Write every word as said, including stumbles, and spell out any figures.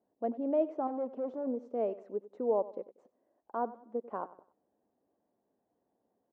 When he makes only occasional mistakes with two objects, add the cap.